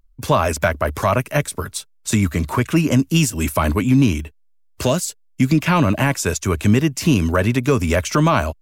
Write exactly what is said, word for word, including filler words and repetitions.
Plies backed by product experts, so you can quickly and easily find what you need. Plus, you can count on access to a committed team ready to go the extra mile